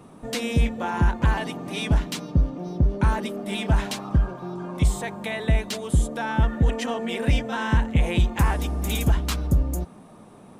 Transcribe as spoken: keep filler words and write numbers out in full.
Diva, adictiva, adictiva. Dice que le gusta mucho mi rima, ey, adictiva.